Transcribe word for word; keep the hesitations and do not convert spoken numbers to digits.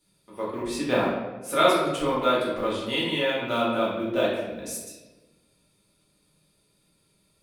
вокруг себя. Сразу хочу вам дать упражнение на наблюдательность.